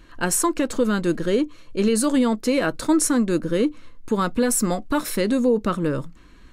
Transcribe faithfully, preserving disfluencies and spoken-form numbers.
à cent quatre-vingts degrés et les orienter à trente-cinq degrés pour un placement parfait de vos haut-parleurs.